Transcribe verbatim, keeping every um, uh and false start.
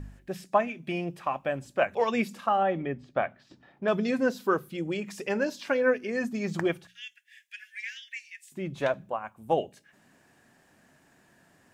despite being top-end spec, or at least high mid-specs. Now, I've been using this for a few weeks, and this trainer is the Zwift Hub, but in reality, it's the Jet Black Volt.